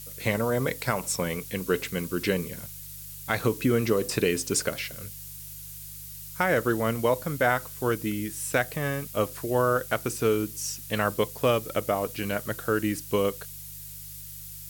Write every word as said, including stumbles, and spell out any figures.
of Panoramic Counseling in Richmond, Virginia. I hope you enjoyed today's discussion. Hi everyone, welcome back for the second of four episodes in our book club about Jennette McCurdy's book,